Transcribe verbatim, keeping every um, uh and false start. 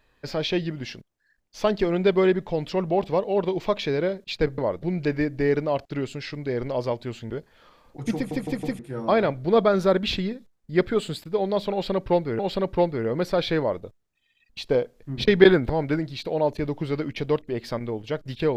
Mesela şey gibi düşün. Sanki önünde böyle bir kontrol board var. Orada ufak şeylere işte var. Bunun dedi değerini arttırıyorsun, şunun değerini azaltıyorsun gibi. O Bir çok tık tık tık tık. ya. Aynen buna benzer bir şeyi yapıyorsun sitede. Ondan sonra o sana prompt veriyor. O sana prompt veriyor. Mesela şey vardı. İşte Hı. şey belirledin, tamam, dedin ki işte on altıya dokuz ya da üçe dört bir eksende olacak. Dikey